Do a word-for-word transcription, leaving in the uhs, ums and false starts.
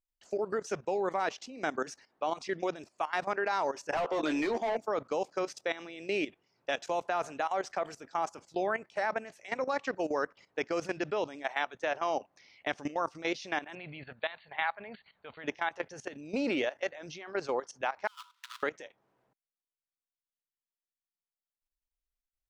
Four groups of Beau Rivage team members volunteered more than five hundred hours to help build a new home for a Gulf Coast family in need. That twelve thousand dollars covers the cost of flooring, cabinets, and electrical work that goes into building a Habitat home. And for more information on any of these events and happenings, feel free to contact us at media at m g m resorts dot com. Great day.